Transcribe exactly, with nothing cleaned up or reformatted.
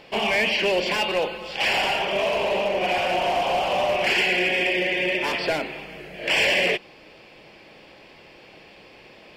شو صبرو احسن